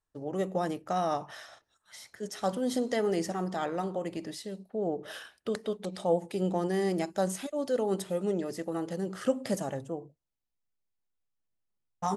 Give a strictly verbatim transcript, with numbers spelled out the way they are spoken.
모르겠고 하니까 그 자존심 때문에 이 사람한테 알랑거리기도 싫고 또 또 또 더 웃긴 거는 약간 새로 들어온 젊은 여직원한테는 그렇게 잘해줘.